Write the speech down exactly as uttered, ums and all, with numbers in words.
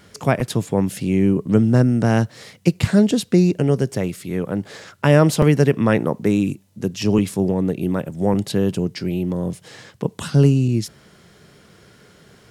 quite a tough one for you. Remember, it can just be another day for you. And I am sorry that it might not be the joyful one that you might have wanted or dream of. But please,